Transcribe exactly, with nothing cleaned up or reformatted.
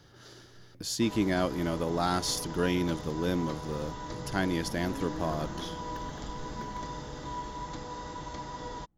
Seeking out, you know, the last grain of the limb of the tiniest arthropod.